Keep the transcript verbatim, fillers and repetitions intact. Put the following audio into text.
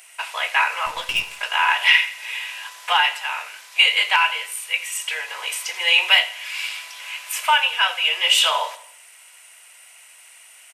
stuff like that. I'm not looking for that. But um, it, it, that is externally stimulating. But it's funny how the initial